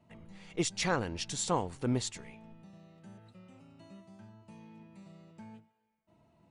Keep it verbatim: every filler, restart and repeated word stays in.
is challenged to solve the mystery.